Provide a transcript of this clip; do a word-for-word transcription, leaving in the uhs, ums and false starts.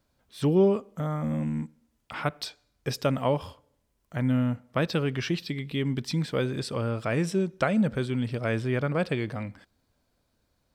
So ähm, hat es dann auch eine weitere Geschichte gegeben, beziehungsweise ist eure Reise, deine persönliche Reise, ja dann weitergegangen.